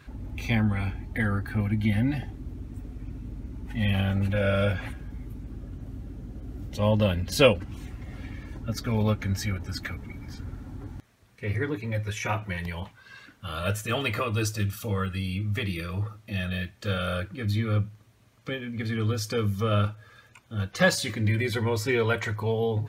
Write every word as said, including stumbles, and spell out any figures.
camera error code again, and uh, it's all done. So let's go look and see what this code means. Okay, here looking at the shop manual, uh, that's the only code listed for the video, and it uh, gives you a it gives you a list of uh, uh, tests you can do. These are mostly electrical